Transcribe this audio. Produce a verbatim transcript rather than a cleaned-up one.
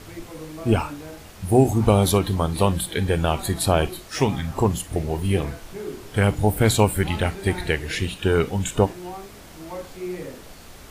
Ja, worüber sollte man sonst in der Nazizeit schon in Kunst promovieren? Der Professor für Didaktik der Geschichte und Dok